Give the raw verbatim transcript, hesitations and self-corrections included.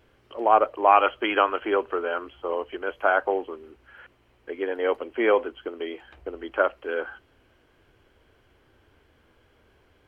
a lot of a lot of speed on the field for them. So if you miss tackles and they get in the open field, it's going to be going to be tough to